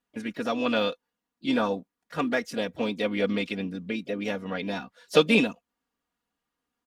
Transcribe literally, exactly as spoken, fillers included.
is because I want to, you know, come back to that point that we are making in the debate that we having right now. So, Dino,